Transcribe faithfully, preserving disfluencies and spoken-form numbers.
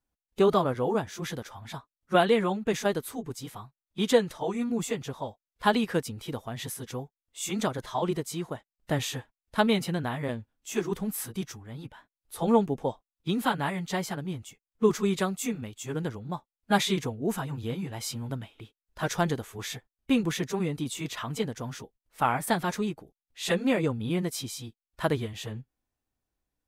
丢到了柔软舒适的床上。阮炼荣被摔得猝不及防，一阵头晕目眩之后，他立刻警惕地环视四周，寻找着逃离的机会。但是他面前的男人却如同此地主人一般，从容不迫。银发男人摘下了面具，露出一张俊美绝伦的容貌，那是一种无法用言语来形容的美丽。他穿着的服饰并不是中原地区常见的装束，反而散发出一股神秘而又迷人的气息。他的眼神